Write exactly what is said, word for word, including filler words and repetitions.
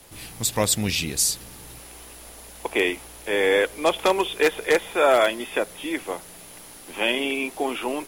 nos próximos dias? Ok. É, nós estamos, essa, essa iniciativa vem em conjunto